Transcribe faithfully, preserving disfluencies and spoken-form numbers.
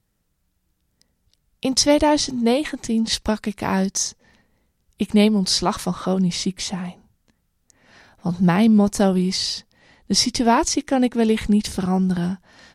In tweeduizend negentien sprak ik uit: ik neem ontslag van chronisch ziek zijn. Want mijn motto is: de situatie kan ik wellicht niet veranderen,